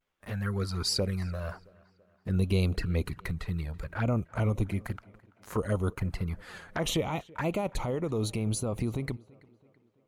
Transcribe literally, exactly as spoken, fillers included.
and there was a setting in the in the game to make it continue. But I don't I don't think it could forever continue. Actually, I, I got tired of those games, though. If you think